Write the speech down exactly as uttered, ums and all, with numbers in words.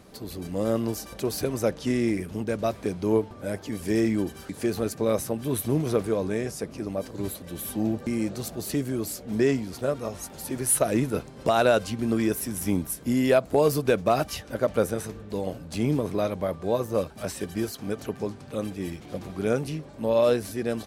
humanos. Trouxemos aqui um debatedor, né, que veio e fez uma exploração dos números da violência aqui no Mato Grosso do Sul e dos possíveis meios, né, das possíveis saídas para diminuir esses índices. E após o debate, né, com a presença do Dom Dimas Lara Barbosa, arcebispo metropolitano de Campo Grande, nós iremos